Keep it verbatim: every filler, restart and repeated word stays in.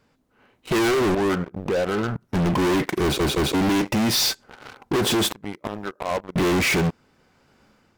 Here, the word debtor in the Greek is as litis, which is to be under obligation.